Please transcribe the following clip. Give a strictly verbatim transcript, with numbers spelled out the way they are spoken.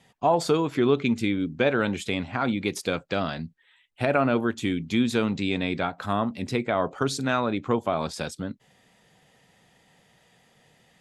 Also, if you're looking to better understand how you get stuff done, head on over to do zone D N A dot com and take our personality profile assessment.